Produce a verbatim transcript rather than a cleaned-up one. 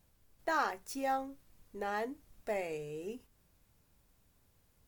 大江南北。